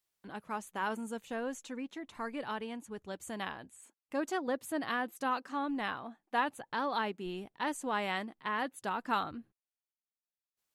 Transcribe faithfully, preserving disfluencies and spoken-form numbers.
across thousands of shows to reach your target audience with Libsyn Ads. Go to libsyn ads dot com now. That's L I B S Y N ads dot com.